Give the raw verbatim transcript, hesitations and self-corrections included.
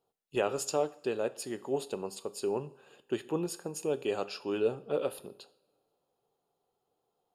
Jahrestag der Leipziger Großdemonstration durch Bundeskanzler Gerhard Schröder eröffnet.